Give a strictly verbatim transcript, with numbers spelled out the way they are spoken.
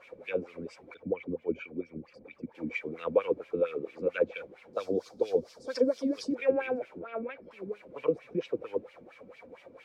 чтобы я должен как можно больше вызвать критикующего. Наоборот, это задача того, кто... Просто ты что-то вот